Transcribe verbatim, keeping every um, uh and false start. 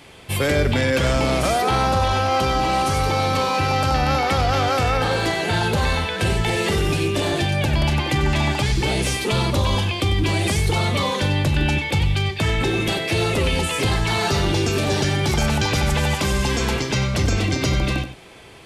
Fermerà.